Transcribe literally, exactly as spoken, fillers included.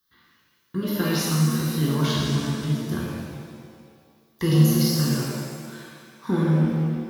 Ungefär som för fyra år sedan när jag var liten. Det är din syster då. Hon...